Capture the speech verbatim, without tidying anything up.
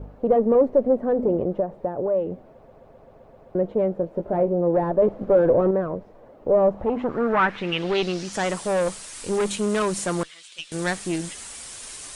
He does most of his hunting in just that way, on the chance of surprising a rabbit, bird, or mouse, or else patiently watching and waiting beside a hole in which he knows someone has taken refuge.